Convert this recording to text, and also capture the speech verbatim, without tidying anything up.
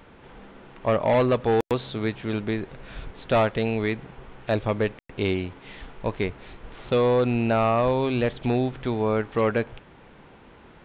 or all the posts which will be starting with alphabet A. Okay, so now let's move toward product